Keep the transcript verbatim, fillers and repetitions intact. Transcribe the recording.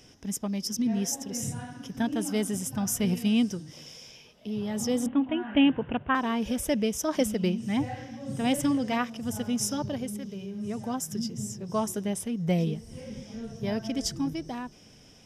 principalmente os ministros, que tantas vezes estão servindo e às vezes não tem tempo para parar e receber, só receber, né? Então esse é um lugar que você vem só para receber. E eu gosto disso, eu gosto dessa ideia. E aí eu queria te convidar